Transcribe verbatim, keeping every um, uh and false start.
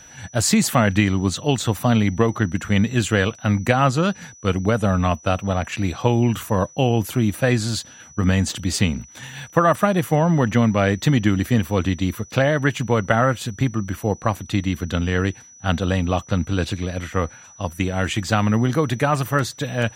A ceasefire deal was also finally brokered between Israel and Gaza, but whether or not that will actually hold for all three phases remains to be seen. For our Friday Forum, we're joined by Timmy Dooley, Fianna Fáil T D for Clare, Richard Boyd Barrett, People Before Profit T D for Dún Laoghaire, and Elaine Loughlin, political editor of the Irish Examiner. We'll go to Gaza first. Uh,